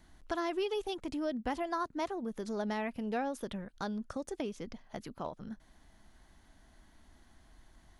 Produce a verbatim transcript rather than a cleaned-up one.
But I really think that you had better not meddle with little American girls that are uncultivated, as you call them.